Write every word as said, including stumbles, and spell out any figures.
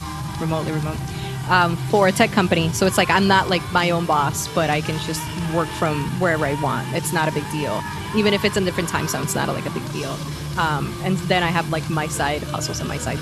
remotely remote, um, for a tech company. So it's like I'm not like my own boss, but I can just work from wherever I want. It's not a big deal. Even if it's in different time zones, it's not like a big deal. Um, and then I have like my side hustles and my side